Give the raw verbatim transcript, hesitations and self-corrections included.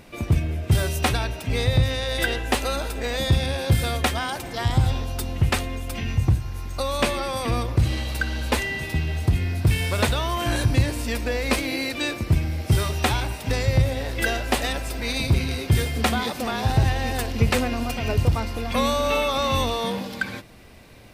Let's not get ahead of our time. Oh, but I don't want to miss you, baby. So I stand up and speak my mind. Oh.